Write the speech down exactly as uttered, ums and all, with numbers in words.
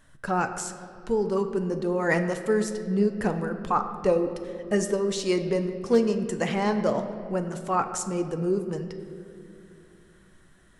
Cox pulled open the door, and the first newcomer popped out, as though she had been clinging to the handle when the fox made the movement.